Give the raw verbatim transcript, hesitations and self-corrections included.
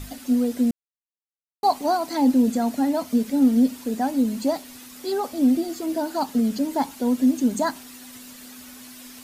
地位更高。网友态度较宽容，也更容易回到演艺圈。例如影帝宋康昊、李正宰都曾请假。